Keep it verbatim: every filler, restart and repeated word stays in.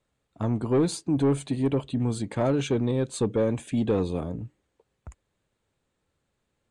Am größten dürfte jedoch die musikalische Nähe zur Band Feeder sein.